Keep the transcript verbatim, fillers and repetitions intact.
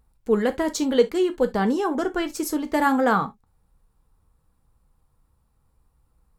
புள்ளத்தாச்சிங்களுக்கு இப்போ தனியா உடற்பயிற்சி சொல்லித் தராங்களாம்.